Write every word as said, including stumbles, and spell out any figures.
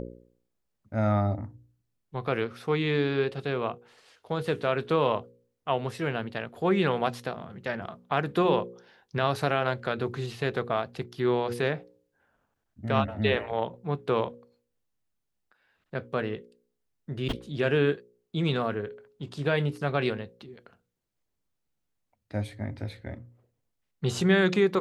あわかるそういう、例えば、コンセプトあると、あ、面白いな、みたいな、こういうのを待ってた、みたいな、あると、なおさらなんか独自性とか適応性ー、うんがあって、うもう、もっと、やっぱり、リやる意味のある生きがいにつながるよねっていう。ん。確かに確かに。見しめを受けると